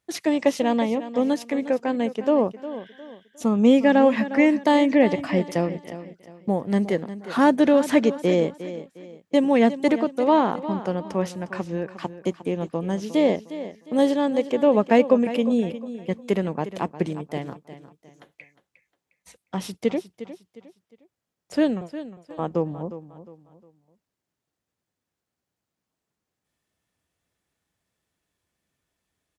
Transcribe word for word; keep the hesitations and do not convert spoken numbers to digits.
仕組みか知らないよ。どんな仕組みかわかんないけど、その銘柄をひゃくえん単位ぐらいで買えちゃうみたいな。もうなんていうの、ハードルを下げて、でもうやってることは本当の投資の株買ってっていうのと同じで、同じなんだけど若い子向けにやってるのがあって、アプリみたいな。あ、知ってる？そういうのはどう思う？